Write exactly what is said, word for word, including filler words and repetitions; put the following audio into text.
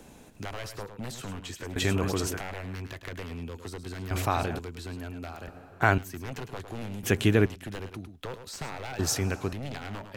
Del resto nessuno ci sta dicendo cosa sta realmente accadendo, cosa bisogna fare, dove bisogna andare. Anzi, mentre qualcuno inizia a chiedere di chiudere tutto, Sala, il sindaco di Milano,